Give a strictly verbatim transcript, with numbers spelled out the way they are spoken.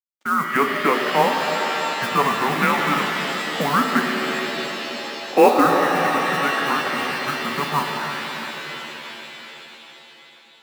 Just dot com. He's on his own now. This horrific author.